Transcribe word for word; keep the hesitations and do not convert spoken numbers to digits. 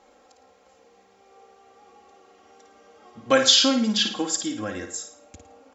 большой меньшиковский дворец